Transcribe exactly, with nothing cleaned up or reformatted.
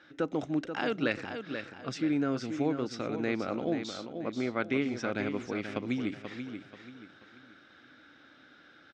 dat nog moet uitleggen. uitleggen. Als jullie nou eens een voorbeeld zouden nemen aan ons, wat meer waardering zouden hebben voor je familie.